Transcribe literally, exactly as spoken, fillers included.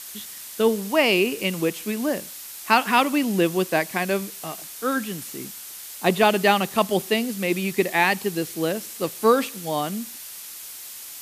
the way in which we live. How, how do we live with that kind of uh, urgency? I jotted down a couple things maybe you could add to this list. The first one